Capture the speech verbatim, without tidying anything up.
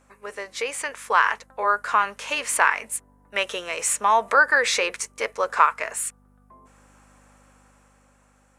with adjacent flat or concave sides, making a small burger-shaped Diplococcus.